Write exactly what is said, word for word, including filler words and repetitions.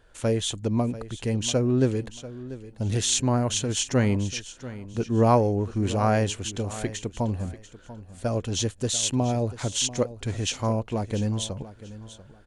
The face of the monk became so livid, and his smile so strange, that Raoul, whose eyes were still fixed upon him, felt as if this smile had struck to his heart like an insult.